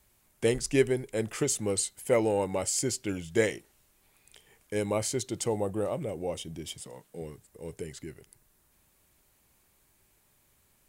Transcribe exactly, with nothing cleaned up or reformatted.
Thanksgiving and Christmas fell on my sister's day. And my sister told my grandma, I'm not washing dishes on, on, on Thanksgiving.